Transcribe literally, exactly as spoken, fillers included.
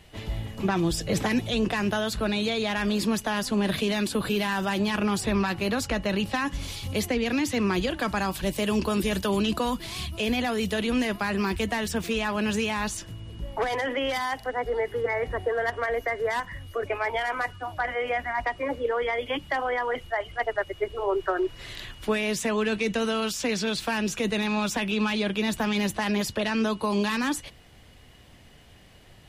Vamos, están encantados con ella y ahora mismo está sumergida en su gira Bañarnos en Vaqueros, que aterriza este viernes en Mallorca para ofrecer un concierto único en el Auditorium de Palma. ¿Qué tal, Sofía? Buenos días. Buenos días, pues aquí me pilláis haciendo las maletas ya, porque mañana marcho un par de días de vacaciones y luego ya directa voy a vuestra isla, que te apetece un montón. Pues seguro que todos esos fans que tenemos aquí mallorquines también están esperando con ganas.